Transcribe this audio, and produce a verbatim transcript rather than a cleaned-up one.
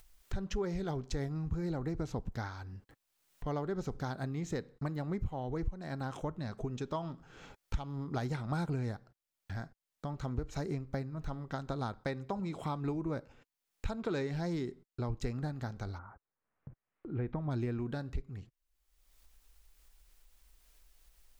ท่านช่วยให้เราเจ๊งเพื่อให้เราได้ประสบการณ์พอเราได้ประสบการณ์อันนี้เสร็จมันยังไม่พอไว้เพราะในอนาคตเนี่ยคุณจะต้องทำหลายอย่างมากเลยอะนะฮะต้องทำเว็บไซต์เองเป็นต้องทำการตลาดเป็นต้องมีความรู้ด้วยท่านก็เลยให้เราเจ๊งด้านการตลาดเลยต้องมาเรียนรู้ด้านเทคนิค